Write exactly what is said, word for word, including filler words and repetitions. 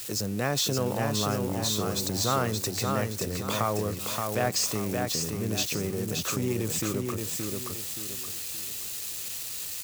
is a national, a national online resource designed to connect and empower backstage and administrative and creative theater professionals.